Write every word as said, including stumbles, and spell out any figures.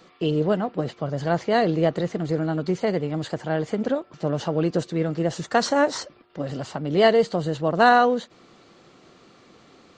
Y bueno, pues por desgracia, el día trece nos dieron la noticia de que teníamos que cerrar el centro. Todos los abuelitos tuvieron que ir a sus casas, pues los familiares, todos desbordados.